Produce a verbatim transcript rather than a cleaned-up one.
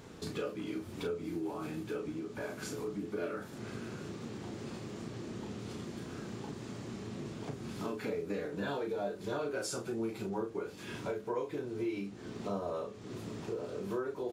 W, W Y, and W X. That would be better. Okay, there. Now we got now we've got something we can work with. I've broken the, uh, the vertical